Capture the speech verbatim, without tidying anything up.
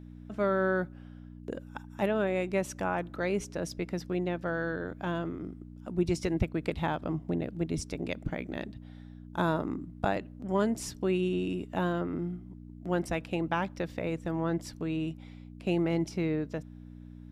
Never, I don't know, I guess God graced us because we never, um, we just didn't think we could have them. We, we just didn't get pregnant. Um, but once we, um, once I came back to faith and once we came into the